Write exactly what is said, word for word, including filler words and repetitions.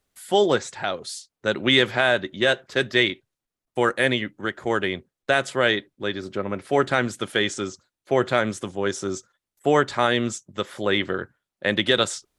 fullest house that we have had yet to date for any recording. That's right, ladies and gentlemen. Four times the faces, four times the voices, four times the flavor. And to get us